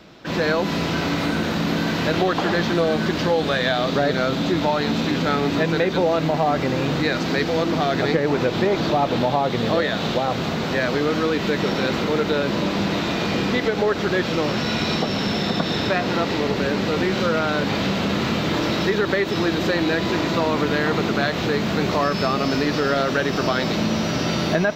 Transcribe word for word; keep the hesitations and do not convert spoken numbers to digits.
Tails and more traditional control layout, right? You know, two volumes, two tones, and maple on mahogany. Yes, maple on mahogany. Okay, with a big slab of mahogany. Oh yeah, wow. Yeah, we went really thick with this. Wanted to keep it more traditional, fatten it up a little bit. So these are uh, these are basically the same necks that you saw over there, but the back shape's been carved on them, and these are uh, ready for binding. And that's